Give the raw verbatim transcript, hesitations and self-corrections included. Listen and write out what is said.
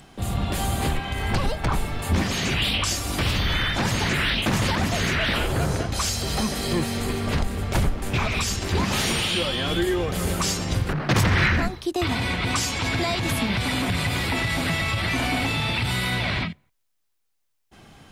やるようだ。本気ではないですね。